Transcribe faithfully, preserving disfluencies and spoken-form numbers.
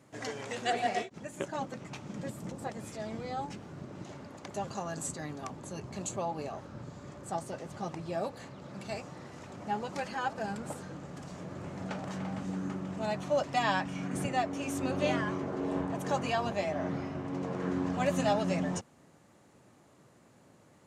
Okay, this is called the, this looks like a steering wheel. Don't call it a steering wheel, it's a control wheel. It's also, it's called the yoke, okay? Now look what happens when I pull it back. You see that piece moving? Yeah. That's called the elevator. What is an elevator?